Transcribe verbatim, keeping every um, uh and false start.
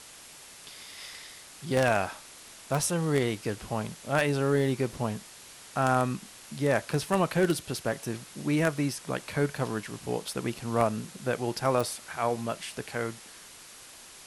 Yeah, that's a really good point. That is a really good point. Um, yeah, because from a coder's perspective, we have these like code coverage reports that we can run that will tell us how much the code